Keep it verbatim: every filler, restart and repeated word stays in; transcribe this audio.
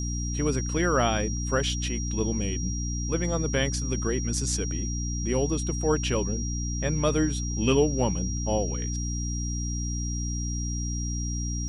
She was a clear-eyed, fresh-cheeked little maiden, living on the banks of the great Mississippi, the oldest of four children, and mother's little woman always.